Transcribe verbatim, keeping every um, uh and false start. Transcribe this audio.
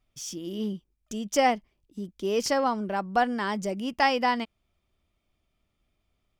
ಶ್ಶೀ! Teacher, ಈ ಕೇಶವ್ ಅವ್ನ್ ರಬ್ಬರ್‌ನ ಜಗೀತಾ ಇದಾನೆ.